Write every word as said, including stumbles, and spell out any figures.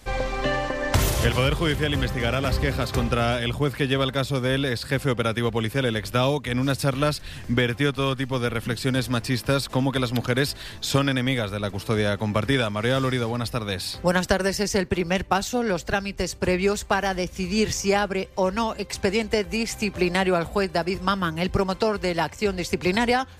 El Poder Judicial investigará las quejas contra el juez que lleva el caso del ex jefe operativo policial, el ex Dao, que en unas charlas vertió todo tipo de reflexiones machistas, como que las mujeres son enemigas de la custodia compartida. María Lorido, buenas tardes. Buenas tardes. Es el primer paso, los trámites previos para decidir si abre o no expediente disciplinario al juez David Mamán. El promotor de la acción disciplinaria